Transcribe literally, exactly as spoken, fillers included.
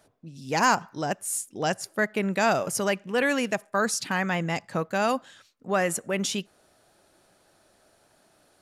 yeah, let's, let's frickin' go. So like literally the first time I met Coco was when she